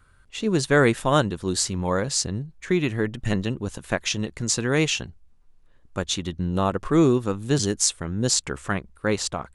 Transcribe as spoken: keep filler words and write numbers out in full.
She was very fond of Lucy Morris and treated her dependent with affectionate consideration, but she did not approve of visits from Mister Frank Greystock.